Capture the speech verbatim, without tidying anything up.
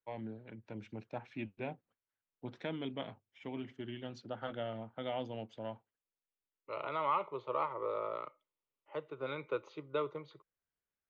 آه، م أنت مش مرتاح فيه ده، وتكمّل بقى، شغل الfreelance ده حاجة حاجة عظمة بصراحة. فأنا معاك بصراحة ب حتّة إن أنت تسيب ده وتمسك